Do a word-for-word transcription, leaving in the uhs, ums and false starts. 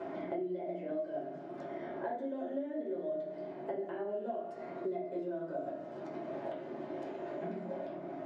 and let Israel go. I do not know the Lord, and I will not let Israel go.